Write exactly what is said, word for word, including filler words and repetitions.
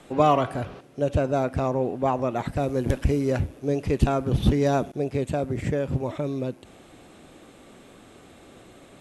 مباركة نتذاكر بعض الأحكام الفقهية من كتاب الصيام من كتاب الشيخ محمد